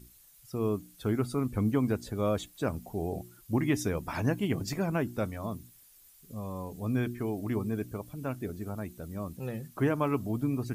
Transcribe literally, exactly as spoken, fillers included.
그래서 저희로서는 변경 자체가 쉽지 않고 모르겠어요. 만약에 여지가 하나 있다면 어, 원내대표 우리 원내대표가 판단할 때 여지가 하나 있다면 네. 그야말로 모든 것을